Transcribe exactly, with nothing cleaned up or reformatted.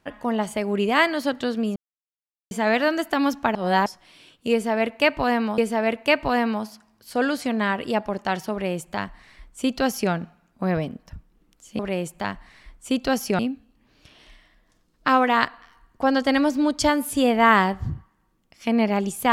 con la seguridad de nosotros mismos, de saber dónde estamos parados y de saber qué podemos, de saber qué podemos solucionar y aportar sobre esta situación o evento, ¿sí? Sobre esta situación. ¿Sí? Ahora, cuando tenemos mucha ansiedad generalizada,